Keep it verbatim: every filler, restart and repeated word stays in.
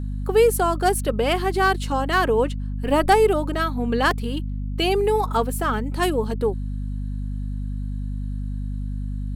એકવીસ ઓગસ્ટ બે હજાર છના રોજ હૃદયરોગના હુમલાથી તેમનું અવસાન થયું હતું.